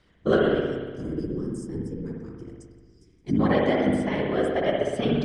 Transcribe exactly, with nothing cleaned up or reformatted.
literally thirty-one cents in my pocket. And what I didn't say was that at the same